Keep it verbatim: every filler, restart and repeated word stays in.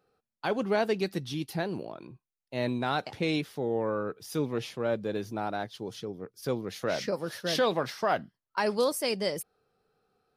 I would rather get the G ten one and not yeah. pay for silver shred that is not actual silver silver shred. Silver shred. Silver shred. I will say this.